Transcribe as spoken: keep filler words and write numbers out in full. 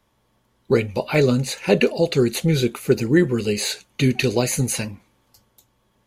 Rainbow Islands had to alter its music for the re-release due to licensing.